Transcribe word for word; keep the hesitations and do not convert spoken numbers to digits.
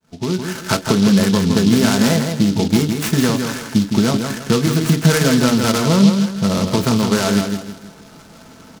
곡을 갖고 있는 앨범입니다. 이 안에 이 곡이 실려 있고요. 여기서 기타를 연주한 사람은 어, 보사노바의 아주